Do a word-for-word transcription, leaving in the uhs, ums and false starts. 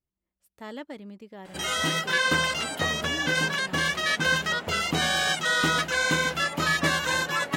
സ്ഥലപരിമിതി കാരണം